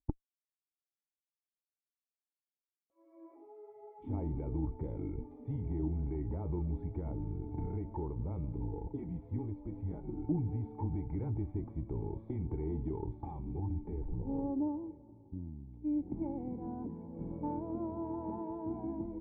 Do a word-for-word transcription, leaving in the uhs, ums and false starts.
Shaila Durcal sigue un legado musical, recordando edición especial, un disco de grandes éxitos, entre ellos Amor Eterno. Como quisiera.